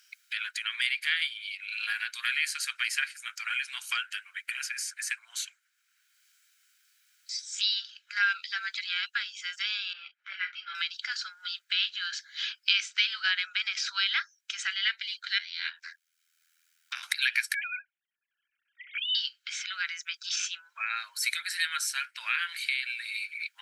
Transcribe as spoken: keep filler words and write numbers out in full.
de Latinoamérica, y la naturaleza, o sea, paisajes naturales no faltan, ubicás, es, es hermoso. Sí, la, la mayoría de países de, de Latinoamérica son muy bellos. Este lugar en Venezuela, que sale en la película de Up. Ah, ok, la cascada. Sí, ese lugar es bellísimo. Wow, sí, creo que se llama Salto Ángel, eh,